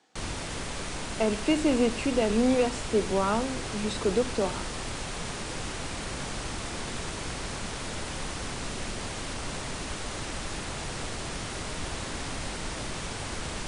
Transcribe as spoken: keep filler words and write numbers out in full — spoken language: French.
Elle fait ses études à l'Université Brown jusqu'au doctorat.